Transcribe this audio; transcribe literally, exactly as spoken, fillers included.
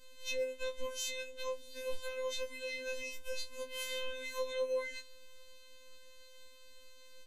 ochenta por ciento de los cargos a Milei en las listas no tienen el riesgo de lo voy.